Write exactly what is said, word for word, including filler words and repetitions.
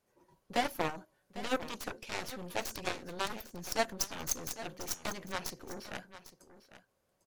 Therefore, nobody took care to investigate the life and circumstances of this enigmatic author.